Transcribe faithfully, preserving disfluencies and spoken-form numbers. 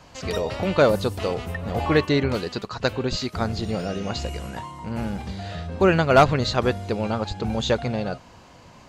ですけど、今回はちょっと、ね、遅れているので、ちょっと堅苦しい感じにはなりましたけどね。うん。これなんかラフに喋ってもなんかちょっと申し訳ないなっ